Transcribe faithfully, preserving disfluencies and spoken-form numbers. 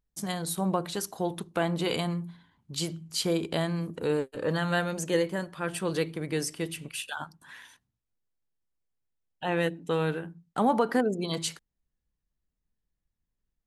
en son bakacağız. Koltuk bence en cid şey en e, önem vermemiz gereken parça olacak gibi gözüküyor çünkü şu an. Evet doğru. Ama bakarız yine çık.